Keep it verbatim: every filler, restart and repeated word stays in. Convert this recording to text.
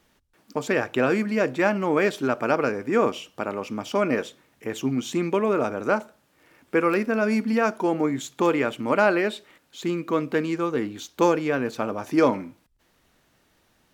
O sea, que la Biblia ya no es la palabra de Dios para los masones, es un símbolo de la verdad. Pero leída la Biblia como historias morales, sin contenido de historia de salvación.